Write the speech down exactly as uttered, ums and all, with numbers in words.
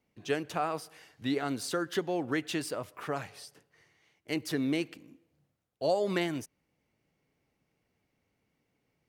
Gentiles the unsearchable riches of Christ, and to make all men